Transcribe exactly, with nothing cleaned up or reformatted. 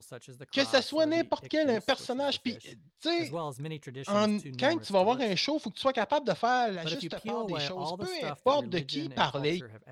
que ça soit n'importe quel personnage. Puis, tu sais, quand tu vas voir un show, il faut que tu sois capable de faire la juste part des choses. Peu importe de qui parler.